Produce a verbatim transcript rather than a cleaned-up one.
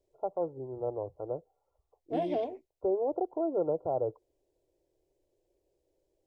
ficar sozinho na nossa, né? E uhum. tem outra coisa, né, cara?